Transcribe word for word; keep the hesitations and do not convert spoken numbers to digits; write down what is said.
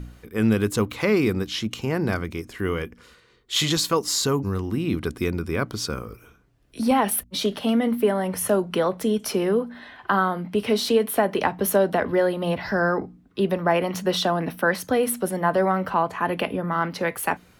and that it's okay and that she can navigate through it. She just felt so relieved at the end of the episode. Yes, she came in feeling so guilty too, um, because she had said the episode that really made her even write into the show in the first place was another one called How to Get Your Mom to Accept